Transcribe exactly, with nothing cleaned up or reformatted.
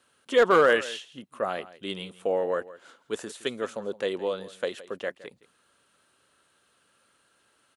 "Gibberish!" he cried, leaning forward, with his fingers on the table and his face projecting.